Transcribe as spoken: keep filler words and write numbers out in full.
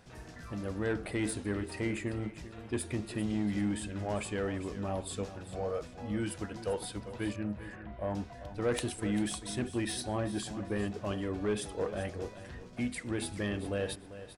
In the rare case of irritation, discontinue use and wash the area with mild soap and water. Use with adult supervision. Um, directions for use: simply slide the super band on your wrist or ankle. Each wristband lasts